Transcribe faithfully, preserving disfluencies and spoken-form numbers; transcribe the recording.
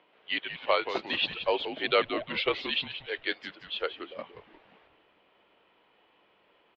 Jedenfalls nicht aus pädagogischer Sicht, ergänzte Michaela.